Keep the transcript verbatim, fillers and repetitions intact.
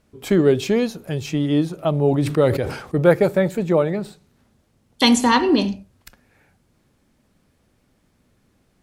Two Red Shoes, and she is a mortgage broker. Rebecca, thanks for joining us. Thanks for having me.